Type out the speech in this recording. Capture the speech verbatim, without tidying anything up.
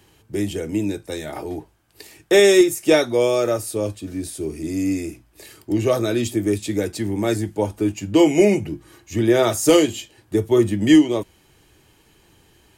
Benjamin Netanyahu. Eis que agora a sorte lhe sorri. O jornalista investigativo mais importante do mundo, Julian Assange, depois de mil novecentos